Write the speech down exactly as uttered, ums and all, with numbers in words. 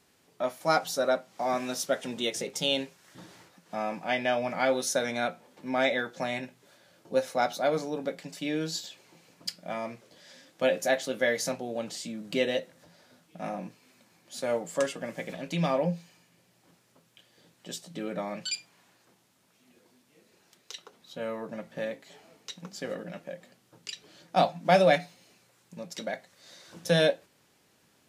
a flap setup on the Spectrum D X eighteen. Um, I know when I was setting up my airplane with flaps, I was a little bit confused, um, but it's actually very simple once you get it. Um, so first we're going to pick an empty model, just to do it on. So we're going to pick, let's see what we're going to pick. Oh, by the way, let's go back. To